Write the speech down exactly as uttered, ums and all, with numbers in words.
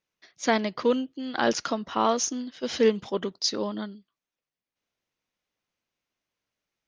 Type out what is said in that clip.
Seine Kunden als Komparsen für Filmproduktionen.